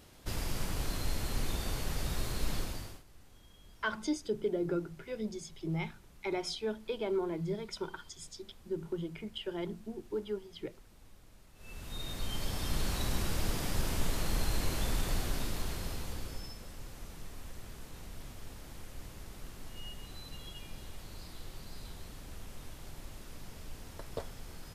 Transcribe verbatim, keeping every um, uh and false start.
Artiste pédagogue pluridisciplinaire, elle assure également la direction artistique de projets culturels ou audiovisuels.